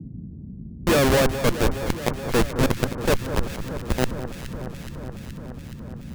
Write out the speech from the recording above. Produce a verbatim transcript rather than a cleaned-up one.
your watch for this.